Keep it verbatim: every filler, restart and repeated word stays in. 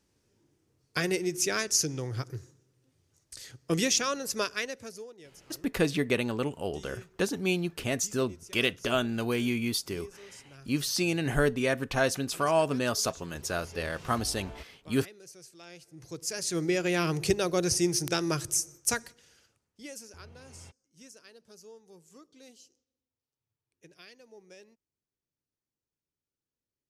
eine Initialzündung hatten. Und wir schauen uns mal eine Person jetzt an. Just because you're getting a little older doesn't mean you can't still get it done the way you used to. You've seen and heard the advertisements for all the male supplements out there, promising youth. Ist es vielleicht ein Prozess über mehrere Jahre im Kindergottesdienst und dann macht's zack. Hier ist es anders. Hier ist eine Person, wo wirklich in einem Moment